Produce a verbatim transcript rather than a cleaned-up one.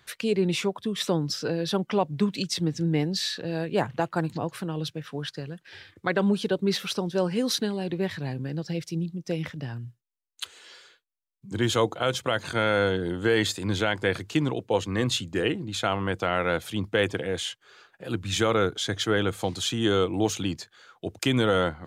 verkeren in een shocktoestand. Uh, zo'n klap doet iets met een mens. Uh, ja, daar kan ik me ook van alles bij voorstellen. Maar dan moet je dat misverstand wel heel snel uit de weg ruimen. En dat heeft hij niet meteen gedaan. Er is ook uitspraak geweest in de zaak tegen kinderoppas Nancy D. Die samen met haar vriend Peter S. hele bizarre seksuele fantasieën losliet op kinderen